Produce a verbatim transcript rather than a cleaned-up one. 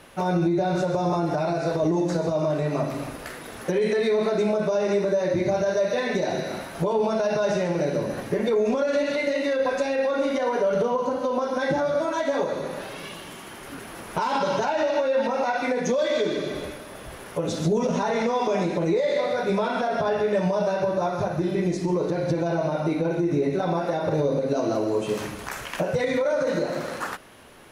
વિધાનસભામાં, ધારાસભા, લોકસભામાં ને એમાં તરી તરી વખત હિંમતભાઈ ની બધા ભીખા દાદા ક્યાં ગયા? બહુ મત આપ્યા છે એમણે તો, કેમ કે ઉંમર જ એટલી થઈ ગઈ, પચાસ પહોંચી ગયા હોય, અડધો વખત તો મત નાખ્યા હોય તો નાખ્યા હોય. આ બધા લોકોએ મત આપીને જોઈ ગયું, પણ સ્કૂલ હારી ન બની. પણ એક વખત ઈમાનદાર પાર્ટીને મત આપ્યો તો આખા દિલ્હીની સ્કૂલો જગજગારા મારતી કરી દીધી. એટલા માટે આપણે હવે બદલાવ લાવવો છે. અત્યારે બરાબર થઈ ગયા.